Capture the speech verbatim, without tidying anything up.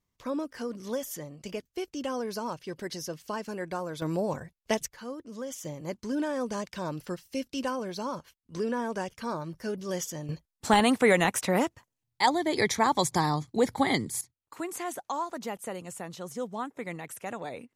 Promo code LISTEN to get fifty dollars off your purchase of five hundred dollars or more. That's code LISTEN at Blue Nile dot com for fifty dollars off. Blue Nile dot com, code LISTEN. Planning for your next trip? Elevate your travel style with Quince. Quince has all the jet-setting essentials you'll want for your next getaway,